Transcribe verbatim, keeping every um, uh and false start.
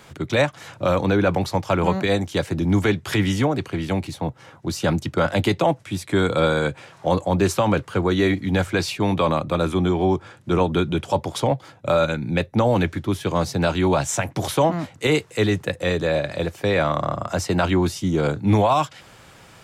un peu clair. Euh, on a eu la Banque Centrale Européenne mmh. qui a fait de nouvelles prévisions, des prévisions qui sont aussi un petit peu inquiétantes, puisque euh, en, en décembre, elle prévoyait une inflation dans la, dans la zone euro de l'ordre de, de trois pour cent. Euh, maintenant, on est plutôt sur un scénario à cinq pour cent, mmh. et elle, est, elle, elle fait un, un scénario aussi euh, noir.